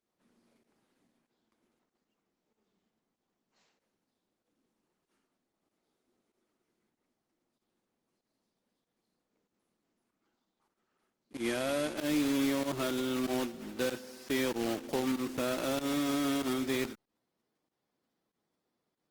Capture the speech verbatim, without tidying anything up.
يا أيها المدثر قم فأنذر